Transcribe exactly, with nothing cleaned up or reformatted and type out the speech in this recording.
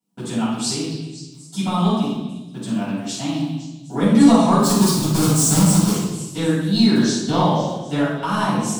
but do not perceive. Keep on looking, but do not understand. Render the hearts of this people insensible, their ears dull, their eyes